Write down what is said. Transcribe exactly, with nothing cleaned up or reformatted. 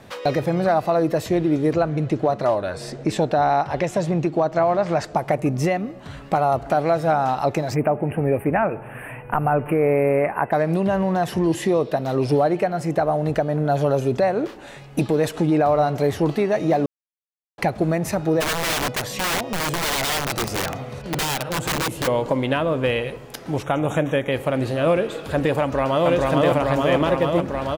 El que fem és agafar l'habitació i dividir-la en vint-i-quatre hores. I sota aquestes vint-i-quatre hores les paquetitzem per adaptar-les al que necessita el consumidor final, amb el que acabem donant una solució tant a l'usuari que necessitava únicament unes hores d'hotel i poder escollir l'hora d'entrada i sortida i a l'usuari que comença a poder veure l'habitació des d'una vegada al mateix dia. Dar un servicio combinado de buscando gente que fueran diseñadores, gente que fueran programadores, gente que fueran gente de marketing.